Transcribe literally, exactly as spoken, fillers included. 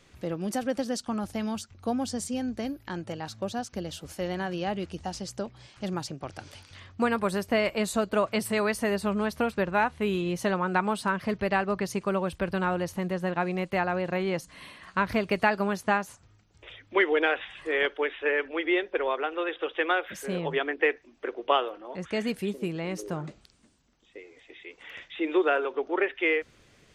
pero muchas veces desconocemos cómo se sienten ante las cosas que les suceden a diario y quizás esto es más importante. Bueno, pues este es otro S O S de esos nuestros, ¿verdad? Y se lo mandamos a Ángel Peralbo, que es psicólogo experto en adolescentes del Gabinete Álava y Reyes. Ángel, ¿qué tal? ¿Cómo estás? Muy buenas, eh, pues eh, muy bien, pero hablando de estos temas, sí. eh, obviamente preocupado, ¿no? Es que es difícil, ¿eh, esto? Sí, sí, sí. Sin duda, lo que ocurre es que